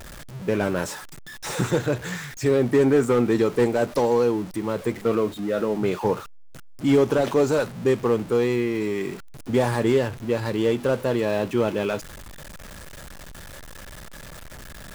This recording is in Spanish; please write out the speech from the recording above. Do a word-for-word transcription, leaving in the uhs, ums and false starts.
de la NASA. ¿Sí me entiendes? Donde yo tenga todo de última tecnología, lo mejor. Y otra cosa, de pronto eh, viajaría, viajaría y trataría de ayudarle a las